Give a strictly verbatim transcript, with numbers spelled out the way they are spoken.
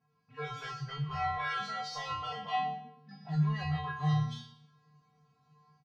Because there's no ground wires and a solid metal bottom. I do have rubber gloves.